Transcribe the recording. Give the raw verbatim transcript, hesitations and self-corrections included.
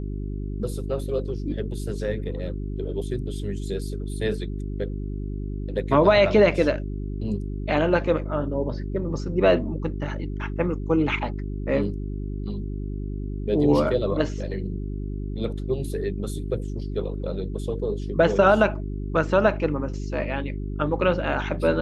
بس في نفس الوقت مش بحب السذاجة، يعني تبقى بسيط بس مش ساذج ساذج، ما لكن هو بقى كده مش. كده. مم. يعني انا كده اه لو بسيط، كلمه بسيط دي بقى ممكن تح- تحتمل كل حاجه، فاهم؟ مم. مم. ما دي مشكلة بقى وبس. يعني، انك تكون س- بسيط مفيش مشكلة، يعني البساطة شيء بس اقول كويس. لك بس اقول لك كلمه بس، يعني انا ممكن أس- احب